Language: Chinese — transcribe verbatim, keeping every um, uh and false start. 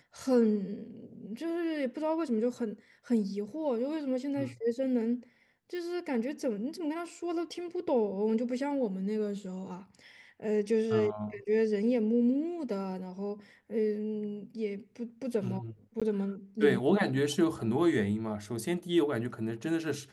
很就是也不知道为什么就很很疑惑，就为什么现在学嗯，生能就是感觉怎么你怎么跟他说都听不懂，就不像我们那个时候啊，呃，就是感啊，觉人眼目目的，然后嗯也不不怎么嗯。不怎么对，灵。我感觉是有很多原因嘛。首先，第一，我感觉可能真的是